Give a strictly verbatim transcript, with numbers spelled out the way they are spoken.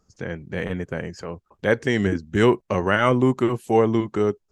than, than anything. So that team is built around Luka, for Luka,